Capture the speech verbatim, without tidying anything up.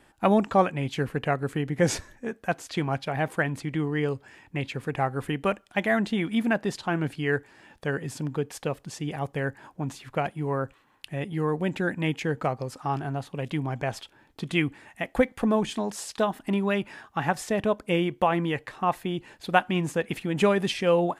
I won't call it nature photography because that's too much. I have friends who do real nature photography, but I guarantee you, even at this time of year, there is some good stuff to see out there once you've got your uh, your winter nature goggles on, and that's what I do my best to do. Uh, quick promotional stuff anyway. I have set up a Buy Me a Coffee, so that means that if you enjoy the show